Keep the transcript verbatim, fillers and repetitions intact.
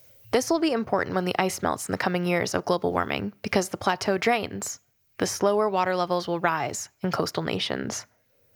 This will be important when the ice melts in the coming years of global warming because the plateau drains. The slower water levels will rise in coastal nations.